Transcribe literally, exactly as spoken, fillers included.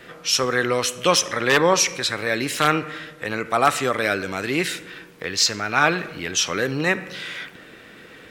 sobre los dos relevos que se realizan en el Palacio Real de Madrid, el semanal y el solemne.